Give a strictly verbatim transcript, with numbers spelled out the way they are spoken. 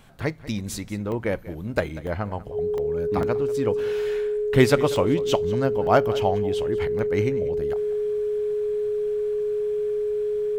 喺電視見到嘅本地嘅香港廣告咧，大家都知道其實個水準咧，或者個創意水平咧，比起我哋人